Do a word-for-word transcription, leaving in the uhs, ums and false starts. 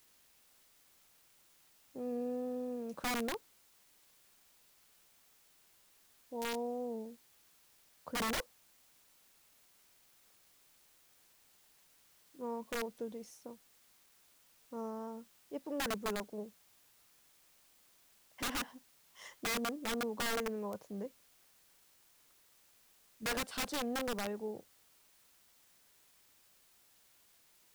음 그랬나? 어. 그랬나? 어 그런 옷들도 있어. 아 예쁜 걸 입으려고. 너는? 너는 뭐가 어울리는 것 같은데? 내가 자주 입는 거 말고.